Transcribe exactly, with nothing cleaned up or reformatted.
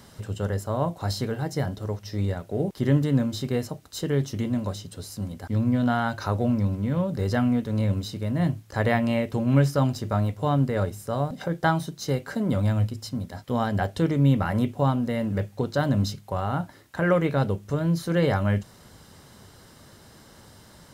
조절해서 과식을 하지 않도록 주의하고 기름진 음식의 섭취를 줄이는 것이 좋습니다. 육류나 가공육류, 내장류 등의 음식에는 다량의 동물성 지방이 포함되어 있어 혈당 수치에 큰 영향을 끼칩니다. 또한 나트륨이 많이 포함된 맵고 짠 음식과 칼로리가 높은 술의 양을